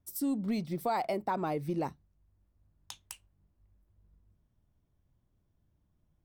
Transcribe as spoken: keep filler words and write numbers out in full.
two bridge before I enter my villa.